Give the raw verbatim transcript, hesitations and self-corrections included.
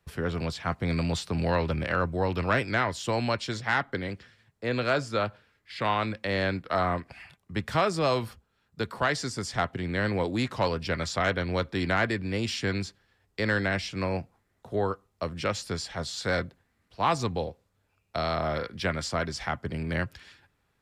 affairs and what's happening in the Muslim world and the Arab world. And right now, so much is happening in Gaza, Sean, and um, because of the crisis that's happening there and what we call a genocide and what the United Nations International Court of Justice has said plausible uh, genocide is happening there.